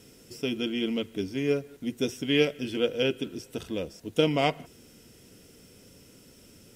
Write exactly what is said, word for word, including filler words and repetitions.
الصيدلية المركزية لتسريع إجراءات الاستخلاص، وتم عقد